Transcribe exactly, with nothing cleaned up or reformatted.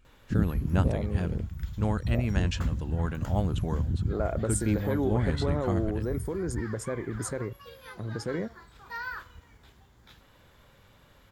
Surely nothing in يعني heaven, nor any mansion of the Lord in all his worlds, لا could بس be اللي more حلو gloriously وبحبها carpeted. وزي الفل البسارية البسارية البسارية